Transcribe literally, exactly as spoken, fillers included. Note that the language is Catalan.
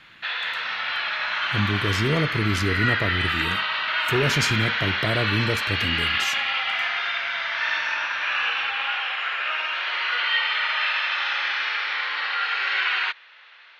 Amb ocasió de la provisió d'una pavordia, fou assassinat pel pare d'un dels pretendents.